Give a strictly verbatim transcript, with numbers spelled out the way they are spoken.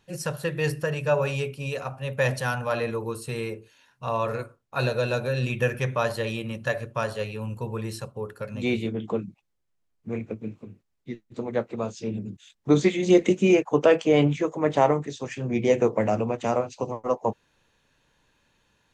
सबसे बेस्ट तरीका वही है कि अपने पहचान वाले लोगों से और अलग अलग लीडर के पास जाइए, नेता के पास जाइए, उनको बोलिए सपोर्ट करने के जी जी लिए। बिल्कुल। बिल्कुल बिल्कुल। ये तो मुझे आपकी बात सही लगी। दूसरी चीज ये थी कि एक होता है कि एनजीओ को मैं चाह रहा हूँ कि सोशल मीडिया के ऊपर डालूं, मैं चाह रहा हूँ इसको थोड़ा